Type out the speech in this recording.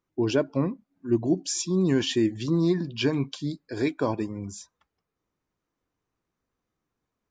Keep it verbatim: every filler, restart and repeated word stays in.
Au Japon, le groupe signe chez Vinyl Junkie Recordings.